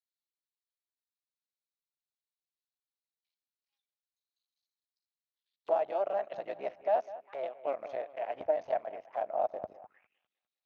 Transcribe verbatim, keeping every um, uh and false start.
Pues yo, o sea, yo diez K, eh, bueno, no sé, allí también se llama diez K, ¿no? Hacer